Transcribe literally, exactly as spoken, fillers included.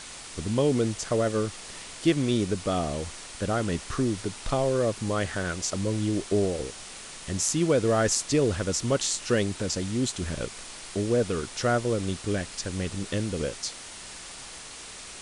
For the moment, however, give me the bow, that I may prove the power of my hands among you all, and see whether I still have as much strength as I used to have, or whether travel and neglect have made an end of it."